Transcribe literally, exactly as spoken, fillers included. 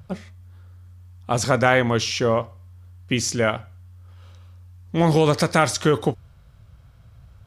А згадаємо, що після монголо-татарської окупації